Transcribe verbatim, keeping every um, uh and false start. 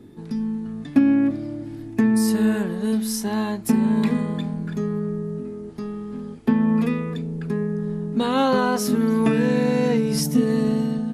Turn it upside down. My life's been wasted.